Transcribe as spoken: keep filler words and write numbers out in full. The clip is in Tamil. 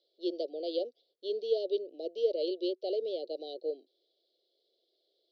இந்த முனையம் இந்தியாவின் மத்திய ரயில்வே தலைமையகமாகும்.